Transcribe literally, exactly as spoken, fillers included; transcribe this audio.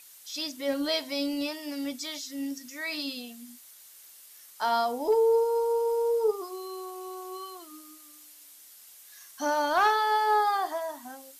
She's been living in the magician's dream. Ah, woo. Ah, ah, ah.